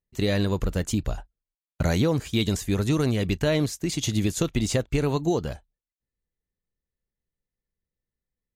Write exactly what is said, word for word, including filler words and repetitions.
реального прототипа. Район Хьединсфjörður необитаем с тысяча девятьсот пятьдесят первого года.